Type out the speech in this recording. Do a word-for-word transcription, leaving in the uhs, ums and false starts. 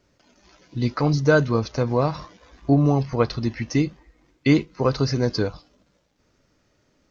Les candidats doivent avoir, au moins pour être député, et pour être sénateur.